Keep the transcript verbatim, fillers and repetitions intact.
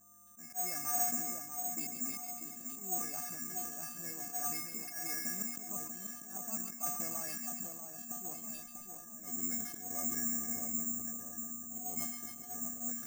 Kävijämäärät oli hyvin suuria ja suuria leivonpäällä riippii kävijöitä, niin johtuuko nämä parkkipaikkojen laajentaa suositusta? No kyllä se suoraan linjalla on huomattu.